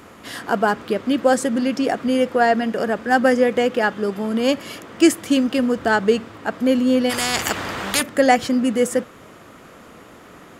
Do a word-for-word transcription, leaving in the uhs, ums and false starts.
अब आपकी अपनी पॉसिबिलिटी, अपनी रिक्वायरमेंट और अपना बजट है कि आप लोगों ने किस थीम के मुताबिक अपने लिए लेना है। गिफ्ट कलेक्शन भी दे सकते